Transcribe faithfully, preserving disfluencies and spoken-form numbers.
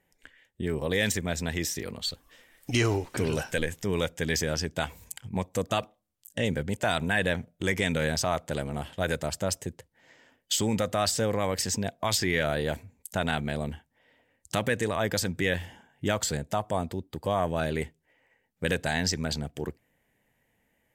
Joo, oli ensimmäisenä hissijonossa. Joo, kyllä. Tuuletteli, tuuletteli siellä sitä. Mutta tota, eipä mitään näiden legendojen saattelemana. Laitetaan tästä sitten suunta taas seuraavaksi sinne asiaan. Ja tänään meillä on tapetilla aikaisempien jaksojen tapaan tuttu kaava, eli vedetään ensimmäisenä purkki.